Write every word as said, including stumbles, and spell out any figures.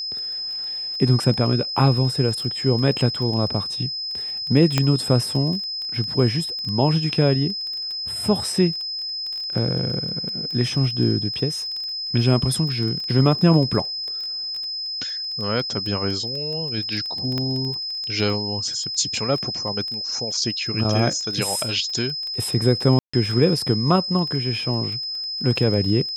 Et donc ça me permet d'avancer la structure, mettre la tour dans la partie. Mais d'une autre façon, je pourrais juste manger du cavalier, forcer euh, l'échange de, de pièces. Mais j'ai l'impression que je, je vais maintenir mon plan. Ouais, t'as bien raison. Et du coup, j'ai avancé ce petit pion-là pour pouvoir mettre mon fou en sécurité, ouais. c'est-à-dire en H deux. Et c'est exactement ce que je voulais, parce que maintenant que j'échange le cavalier,